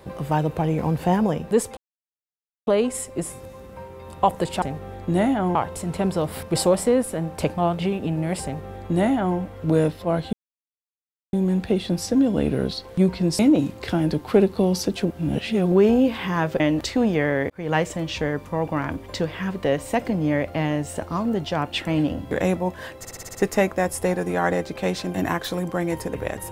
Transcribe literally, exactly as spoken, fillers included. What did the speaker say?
a vital part of your own family. This place is off the chart now in terms of resources and technology in nursing. Now, with our human patient simulators, you can see any kind of critical situation. We have a two-year pre-licensure program to have the second year as on-the-job training. You're able to take that state-of-the-art education and actually bring it to the bedside.